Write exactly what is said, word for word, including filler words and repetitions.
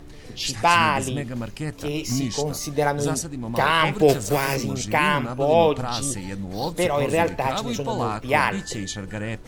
principali che si considerano in campo, quasi in campo oggi, però in realtà ce ne sono molti altri.